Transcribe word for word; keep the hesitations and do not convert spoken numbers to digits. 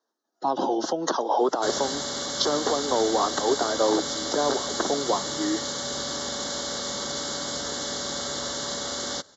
八號風球好大風，將軍澳環島大道而家橫風橫雨。